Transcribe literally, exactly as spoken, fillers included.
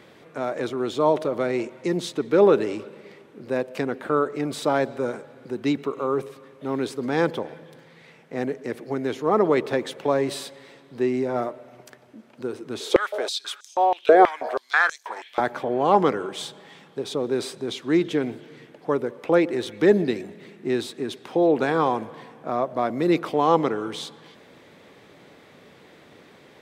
uh, as a result of a instability that can occur inside the, the deeper earth known as the mantle. And if when this runaway takes place, the, uh, the, the surface is pulled down dramatically by kilometers. So this, this region where the plate is bending is, is pulled down uh, by many kilometers